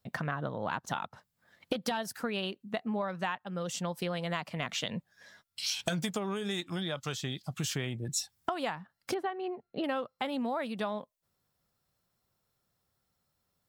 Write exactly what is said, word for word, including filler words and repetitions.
come out of the laptop. It does create that, more of that emotional feeling and that connection. And people really, really appreciate appreciate it. Oh, yeah. Because, I mean, you know, anymore, you don't,